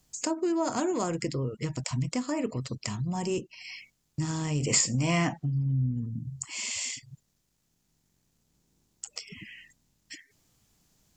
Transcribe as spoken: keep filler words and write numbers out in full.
スタブはあるはあるけど、やっぱ貯めて入ることってあんまりないですね。うん。